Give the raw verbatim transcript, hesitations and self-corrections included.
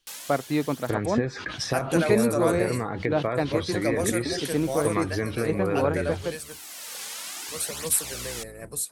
partido contra Francesc Japón, sap un tècnic va a terme aquest pas per seguir a Crist com a exemple i model a seguir.